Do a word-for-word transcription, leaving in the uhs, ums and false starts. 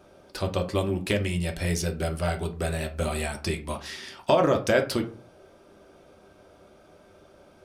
hatatlanul keményebb helyzetben vágott bele ebbe a játékba. Arra tett, hogy